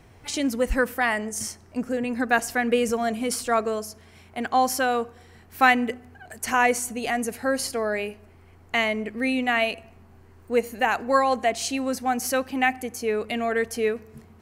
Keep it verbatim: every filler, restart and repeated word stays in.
Connections with her friends, including her best friend Basil and his struggles, and also find ties to the ends of her story and reunite with that world that she was once so connected to in order to